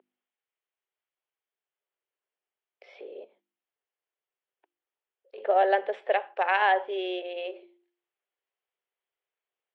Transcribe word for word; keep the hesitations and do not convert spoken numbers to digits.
Sì. I collant strappati.